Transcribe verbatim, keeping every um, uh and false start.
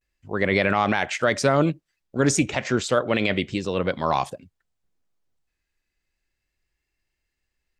We're going to get an on-match strike zone. We're going to see catchers start winning M V Ps a little bit more often.